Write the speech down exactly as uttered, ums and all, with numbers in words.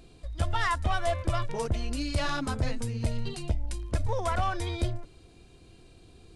Nyumba ya kwa boarding ya mapenzi. Kuwa roni